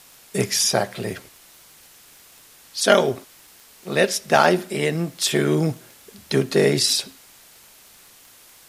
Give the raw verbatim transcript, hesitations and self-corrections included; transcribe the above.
Exactly. So let's dive into today's